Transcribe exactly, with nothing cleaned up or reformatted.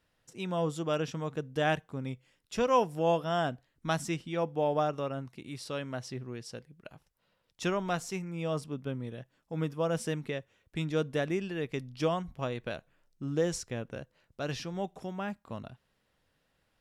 این موضوع برای شما که درک کنی چرا واقعا مسیحی ها باور دارند که عیسی مسیح روی صلیب رفت، چرا مسیح نیاز بود بمیره. امیدوار هستم که پنجاه دلیلی رو که جان پایپر لیست کرده برای شما کمک کنه.